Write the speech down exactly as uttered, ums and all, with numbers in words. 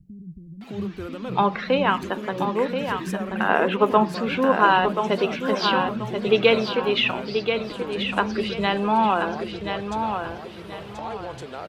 Ancré à un certain niveau. Euh, je repense toujours à cette expression, cette l'égalité des chances, l'égalité des chances, parce que finalement, euh, finalement. Euh,